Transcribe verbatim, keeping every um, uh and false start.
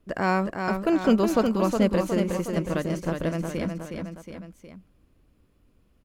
A, a v konečnom dôsledku vlastne predsedný systém poradenstva a prevencie.